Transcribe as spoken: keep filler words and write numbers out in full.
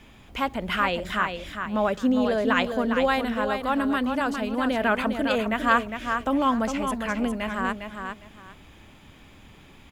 แพทย์แผนไทยค่ะมาไว้ที่นี่เลยหลายคนด้วยนะคะแล้วก็น้ำมันที่เราใช้นวดเนี่ยเราทำขึ้นเองนะคะต้องลองมาใช้สักครั้งหนึ่งนะคะ